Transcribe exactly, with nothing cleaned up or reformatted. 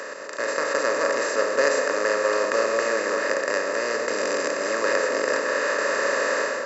What is the best and memorable meal you had and where did you have it?